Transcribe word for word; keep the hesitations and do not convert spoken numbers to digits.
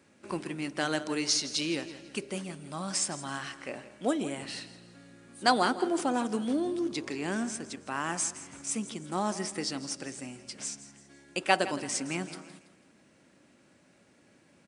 Cumprimentá-la por este dia que tem a nossa marca, mulher. Não há como falar do mundo, de criança, de paz, sem que nós estejamos presentes. Em cada acontecimento,